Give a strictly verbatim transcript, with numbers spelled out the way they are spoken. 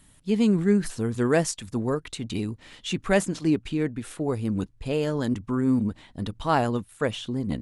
Giving Reuther the rest of the work to do, she presently appeared before him with pail and broom and a pile of fresh linen.